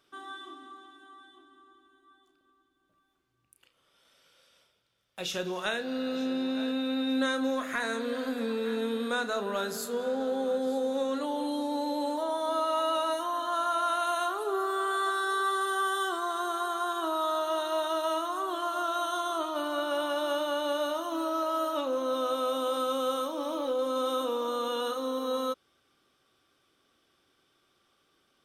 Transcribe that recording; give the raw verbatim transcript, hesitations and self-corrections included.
أشهد أن محمد رسول